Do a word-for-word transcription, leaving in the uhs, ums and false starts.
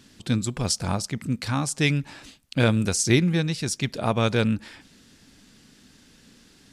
den Superstar. Es gibt ein Casting, ähm, das sehen wir nicht. Es gibt aber dann